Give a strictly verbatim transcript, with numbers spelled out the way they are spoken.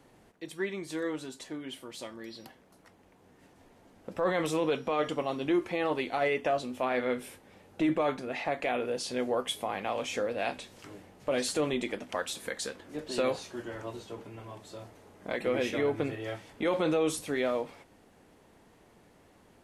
It's reading zeros as twos for some reason. The program is a little bit bugged, but on the new panel, the i eight thousand five, I've debugged the heck out of this, and it works fine, I'll assure that. But I still need to get the parts to fix it. You have to so, use a screwdriver, I'll just open them up, so... Alright, go ahead, you open, you open those three, I'll